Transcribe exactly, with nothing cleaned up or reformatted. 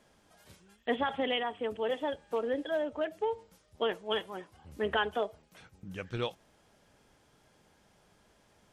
esa aceleración por esa, por dentro del cuerpo, bueno, bueno, bueno, me encantó. Ya, pero